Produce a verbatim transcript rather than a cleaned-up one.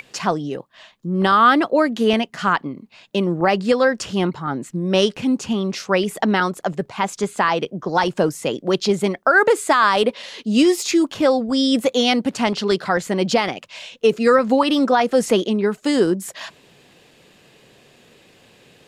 tell you, non-organic cotton in regular tampons may contain trace amounts of the pesticide glyphosate, which is an herbicide used to kill weeds and potentially carcinogenic. If you're avoiding glyphosate in your foods,